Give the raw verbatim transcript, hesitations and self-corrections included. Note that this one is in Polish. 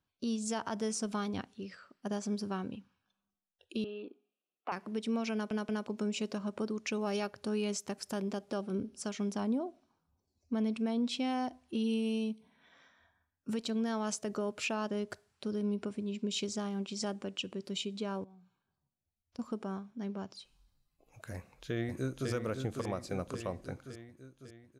i zaadresowania ich razem z wami. I tak, być może na pewno bym się trochę poduczyła, jak to jest tak w standardowym zarządzaniu, managemencie i wyciągnęła z tego obszary, którymi powinniśmy się zająć i zadbać, żeby to się działo. To chyba najbardziej. Okej, okay. czyli, czyli zebrać czyli, informacje czyli, na początek. Czyli, czyli,